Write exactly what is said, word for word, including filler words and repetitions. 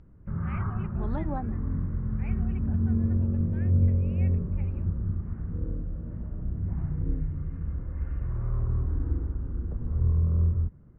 والله وانا عايزه اقول لك اصلا ان انا ما بسمعش غير كاريوكي.